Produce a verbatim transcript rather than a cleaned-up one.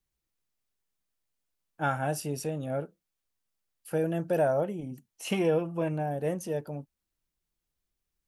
Ajá, sí, señor. Fue un emperador y sí dio buena herencia, como